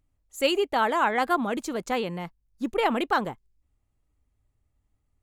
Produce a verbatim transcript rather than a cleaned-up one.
செய்தித்தாள அழகா மடிச்சு வச்சா என்ன, இப்படியா மடிப்பாங்க?